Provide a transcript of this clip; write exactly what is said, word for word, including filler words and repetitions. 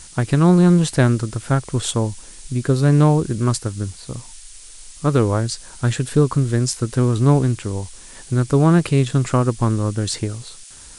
I can only understand that the fact was so because I know it must have been so. Otherwise, I should feel convinced that there was no interval, and that the one occasion trod upon the other's heels.